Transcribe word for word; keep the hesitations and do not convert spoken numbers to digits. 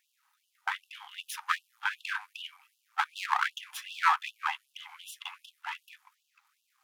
I do it when I can do. I'm sure I can see how they might be misinterpreted.